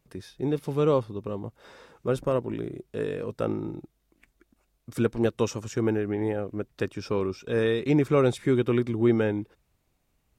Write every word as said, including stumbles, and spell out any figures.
της. Είναι φοβερό αυτό το πράγμα. Μ' αρέσει πάρα πολύ ε, όταν βλέπω μια τόσο αφοσιωμένη ερμηνεία με τέτοιους όρους. Ε, είναι η Florence Pugh για το Little Women.